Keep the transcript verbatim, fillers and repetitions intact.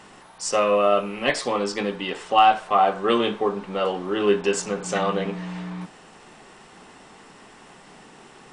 So um, next one is going to be a flat five, really important metal, really dissonant sounding.